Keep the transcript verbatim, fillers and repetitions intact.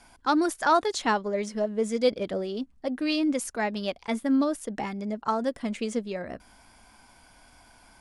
Almost all the travelers who have visited Italy agree in describing it as the most abandoned of all the countries of Europe.